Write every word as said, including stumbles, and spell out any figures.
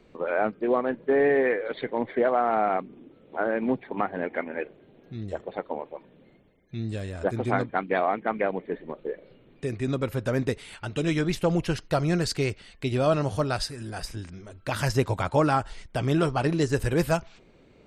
Antiguamente se confiaba mucho más en el camionero. Ya. Las cosas como son. Ya, ya. Las cosas entiendo. han cambiado, han cambiado muchísimo. Sí. Te entiendo perfectamente. Antonio, yo he visto a muchos camiones que, que llevaban a lo mejor las, las cajas de Coca-Cola, también los barriles de cerveza.